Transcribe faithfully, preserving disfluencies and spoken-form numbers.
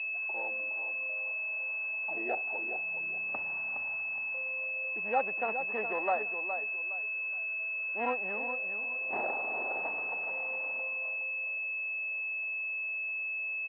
Come. Ayapa, if you had the chance to change your life, wouldn't you?